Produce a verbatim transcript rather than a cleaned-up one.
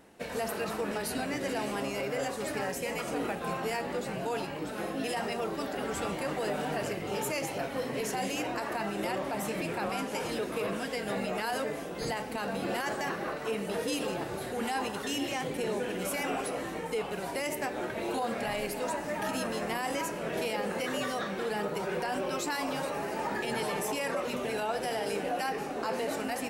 Las transformaciones de la humanidad y de la sociedad se han hecho a partir de actos simbólicos y la mejor contribución que podemos hacer es esta, es salir a caminar pacíficamente en lo que hemos denominado la caminata en vigilia, una vigilia que ofrecemos de protesta contra estos criminales que han tenido durante tantos años en el encierro y privados de la libertad a personas